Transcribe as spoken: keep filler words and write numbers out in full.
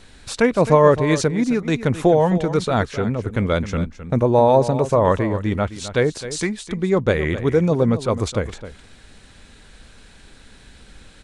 State authorities immediately conform to this action of the Convention, and the laws and authority of the United States cease to be obeyed within the limits of the state.